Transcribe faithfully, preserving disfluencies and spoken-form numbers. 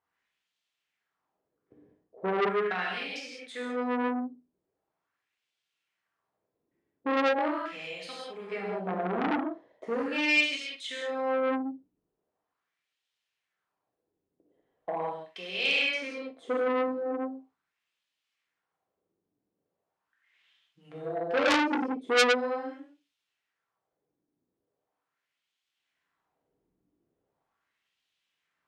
골반에 집중. 호흡 계속 부르게 한다. 등에 집중. 어깨에 집중. 목에 집중.